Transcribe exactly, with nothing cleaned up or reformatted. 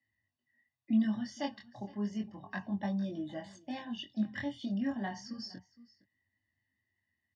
Une recette proposée pour accompagner les asperges y préfigure la sauce.